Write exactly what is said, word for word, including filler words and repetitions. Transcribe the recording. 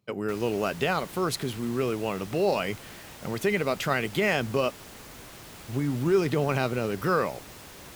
that we were a little let down at first because we really wanted a boy, and we're thinking about trying again, but we really don't want to have another girl.